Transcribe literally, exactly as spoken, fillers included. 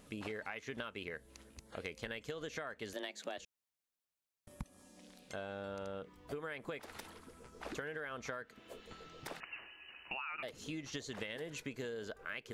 be here. I should not be here. Okay, can I kill the shark is the next question. Uh, Boomerang, quick. Turn it around, shark. A huge disadvantage because I can